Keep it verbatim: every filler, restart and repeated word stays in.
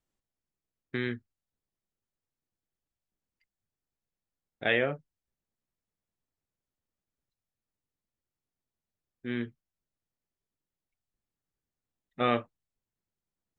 امم. ايوه. امم. اه.